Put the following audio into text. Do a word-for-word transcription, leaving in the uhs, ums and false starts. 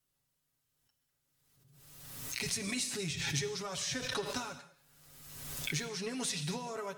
Keď si myslíš, že už máš všetko tak, že už nemusíš dôverovať